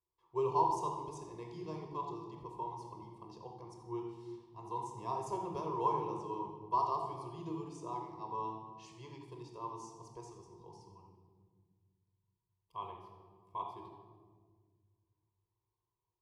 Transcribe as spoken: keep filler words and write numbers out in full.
Will Hobbs hat ein bisschen Energie reingebracht, also die Performance von ihm fand ich auch ganz cool. Ansonsten, ja, ist halt eine Battle Royale, also war dafür solide, würde ich sagen, aber schwierig finde ich da was, was Besseres noch rauszuholen. Alex, Fazit.